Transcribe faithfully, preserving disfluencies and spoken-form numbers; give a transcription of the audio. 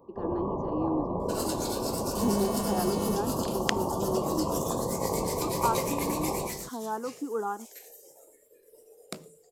करना ही चाहिए मुझे। ख्यालों की उड़ान तो आखिर ख्यालों की उड़ान